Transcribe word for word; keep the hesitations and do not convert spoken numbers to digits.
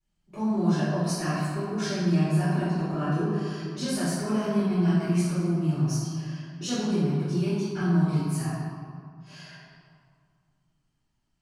Pomôže obstáť v pokušeniach za predpokladu, že sa spoľahneme na Kristovú milosť, že budeme bdieť a modliť sa.